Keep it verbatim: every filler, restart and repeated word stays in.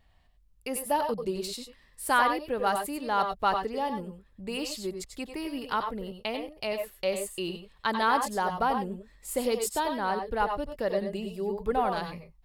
ਇਸਦਾ ਉਦੇਸ਼ ਸਾਰੇ ਪ੍ਰਵਾਸੀ ਲਾਭਪਾਤਰੀਆਂ ਨੂੰ ਦੇਸ਼ ਵਿੱਚ ਕਿਤੇ ਵੀ ਆਪਣੇ ਐੱਨ ਐੱਫ ਐੱਸ ਏ ਅਨਾਜ ਲਾਭਾਂ ਨੂੰ ਸਹਿਜਤਾ ਨਾਲ ਪ੍ਰਾਪਤ ਕਰਨ ਦੇ ਯੋਗ ਬਣਾਉਣਾ ਹੈ।